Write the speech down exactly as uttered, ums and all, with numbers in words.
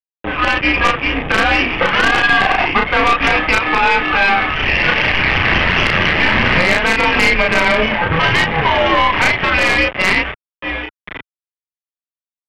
Lagi maghintay. Magtawag lang siya pa sa... Kaya tanong ni Madam. Ay, tuloy.